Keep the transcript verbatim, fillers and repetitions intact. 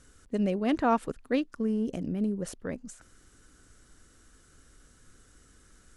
Then they went off with great glee and many whisperings.